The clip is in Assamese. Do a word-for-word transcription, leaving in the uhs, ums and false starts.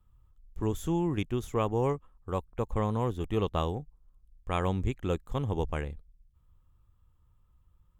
প্ৰচুৰ ঋতুস্ৰাৱৰ ৰক্তক্ষৰণৰ জটিলতাও প্ৰাৰম্ভিক লক্ষণ হ'ব পাৰে।